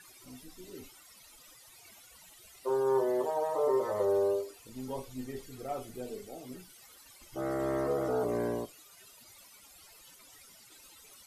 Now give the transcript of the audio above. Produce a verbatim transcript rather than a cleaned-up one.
Não sei tudo isso. Eu não gosto de ver se o brado dela é bom, né?